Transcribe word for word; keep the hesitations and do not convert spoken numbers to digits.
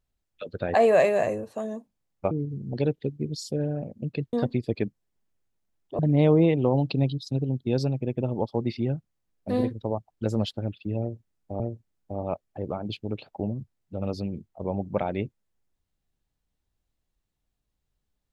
بتاعتها. ايوه ايوه ايوه فاهمة. فالمجال الطبي بس آه، ممكن مم. خفيفة كده. أنا ناوي اللي هو ممكن أجيب سنة الامتياز، أنا كده كده هبقى فاضي فيها. أنا كده مم. كده طبعا لازم أشتغل فيها. ف- فهيبقى عندي شغل الحكومة، ده أنا لازم أبقى مجبر عليه.